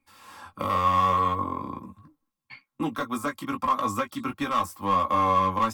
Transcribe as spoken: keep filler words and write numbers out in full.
ну, как бы за, киберпро... за киберпиратство в России